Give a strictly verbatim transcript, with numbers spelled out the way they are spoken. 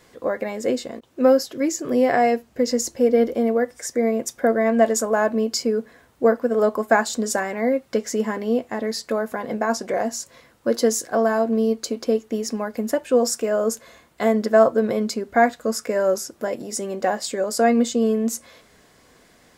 organization. Most recently, I have participated in a work experience program that has allowed me to work with a local fashion designer, Dixie Honey, at her storefront ambassadress, which has allowed me to take these more conceptual skills and develop them into practical skills like using industrial sewing machines,